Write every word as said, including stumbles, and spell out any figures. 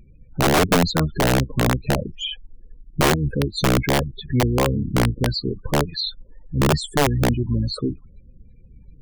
I laid myself down upon the couch. Mine felt so dread to be alone in a desolate place, and this fear hindered my sleep.